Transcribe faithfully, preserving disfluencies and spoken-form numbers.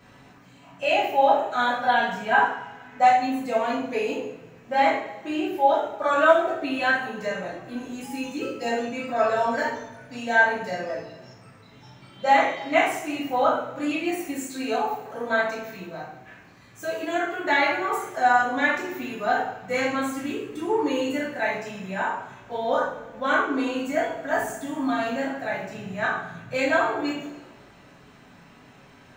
A for arthralgia, that means joint pain. Then P for prolonged P R interval. In E C G there will be prolonged P R interval. Then next P for previous history of rheumatic fever. So in order to diagnose uh, rheumatic fever, there must be two major criteria or one major plus two minor criteria along with